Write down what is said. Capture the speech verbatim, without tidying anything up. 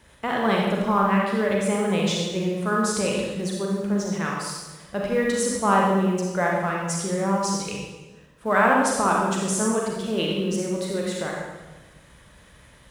At length, upon accurate examination, the infirm state of his wooden prison house appeared to supply the means of gratifying his curiosity, for out of a spot which was somewhat decayed he was able to extract